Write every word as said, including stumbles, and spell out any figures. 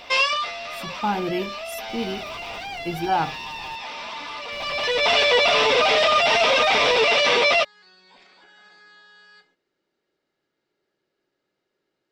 Su padre, Spirit, es la